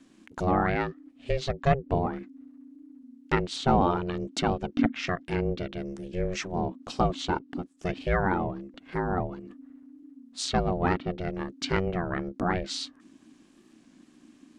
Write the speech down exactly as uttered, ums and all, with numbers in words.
Gloria, he's a good boy. And so on until the picture ended in the usual close-up of the hero and heroine, silhouetted in a tender embrace.